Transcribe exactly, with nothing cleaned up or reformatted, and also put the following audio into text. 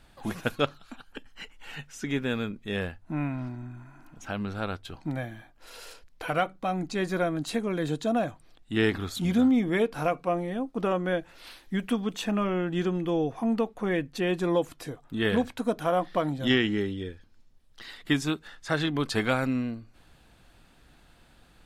거기다가 쓰게 되는 예 음. 삶을 살았죠. 네, 다락방 재즈라는 책을 내셨잖아요. 예, 그렇습니다. 이름이 왜 다락방이에요? 그다음에 유튜브 채널 이름도 황덕호의 재즈 로프트. 예. 로프트가 다락방이잖아요. 예, 예, 예. 그래서 사실 뭐 제가 한